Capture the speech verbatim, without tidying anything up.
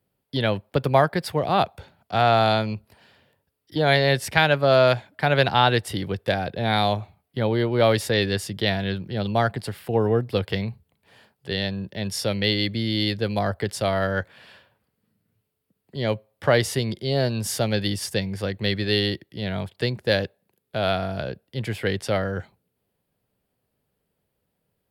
you know, but the markets were up. Um, you know, and it's kind of a kind of an oddity with that. Now, you know, we we always say this again, is, you know, the markets are forward looking, then and so maybe the markets are, you know, pricing in some of these things. Like maybe they, you know, think that uh, interest rates are